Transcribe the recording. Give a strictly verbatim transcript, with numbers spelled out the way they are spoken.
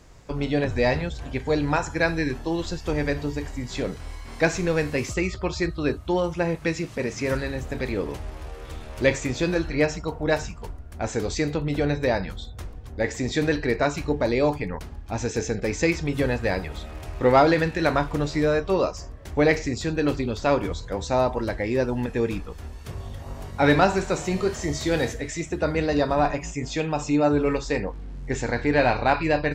millones de años y que fue el más grande de todos estos eventos de extinción. Casi noventa y seis por ciento de todas las especies perecieron en este periodo. La extinción del Triásico-Jurásico, hace doscientos millones de años. La extinción del Cretácico-Paleógeno, hace sesenta y seis millones de años. Probablemente la más conocida de todas, fue la extinción de los dinosaurios, causada por la caída de un meteorito. Además de estas cinco extinciones, existe también la llamada extinción masiva del Holoceno, que se refiere a la rápida pérdida